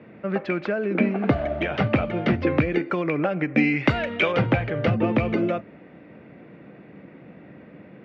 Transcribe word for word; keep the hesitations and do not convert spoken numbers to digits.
ਵਿੱਚੋਂ ਚੱਲਦੀ ਯਾ ਰੱਬ ਵਿੱਚ ਮੇਰੇ ਕੋਲੋਂ ਲੰਘਦੀ